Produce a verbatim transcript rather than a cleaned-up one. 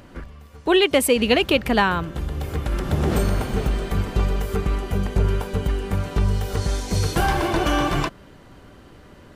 உள்ளிட்ட செய்திகளை கேட்கலாம்.